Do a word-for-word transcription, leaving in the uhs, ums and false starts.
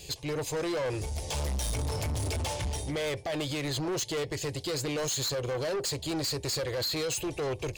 πληροφοριών. Με πανηγυρισμούς και επιθετικές δηλώσεις Ερντογάν ξεκίνησε τις εργασίες του το